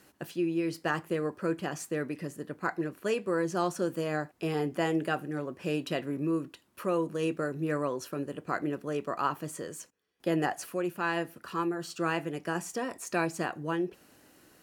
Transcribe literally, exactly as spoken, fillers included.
A few years back, there were protests there because the Department of Labor is also there, and then Governor LePage had removed pro-labor murals from the Department of Labor offices. Again, that's forty-five Commerce Drive in Augusta. It starts at one p.m.